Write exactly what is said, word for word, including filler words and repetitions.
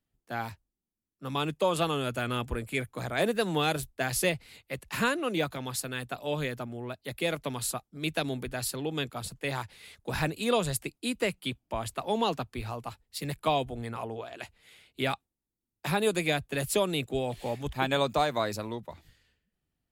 tää, no mä nyt oon sanonut jotain naapurin kirkkoherra. Eniten mua ärsyttää se, että hän on jakamassa näitä ohjeita mulle ja kertomassa, mitä mun pitäisi sen lumen kanssa tehdä, kun hän iloisesti itse kippaa sitä omalta pihalta sinne kaupungin alueelle. Ja hän jotenkin ajattelee, että se on niin kuin ok. Mutta hänellä on taivaan isän lupa.